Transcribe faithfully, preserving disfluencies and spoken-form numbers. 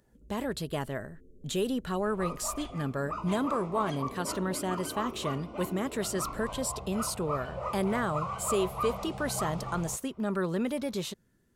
better together. J D Power ranks Sleep Number number one in customer satisfaction with mattresses purchased in-store. And now, save fifty percent on the Sleep Number limited edition.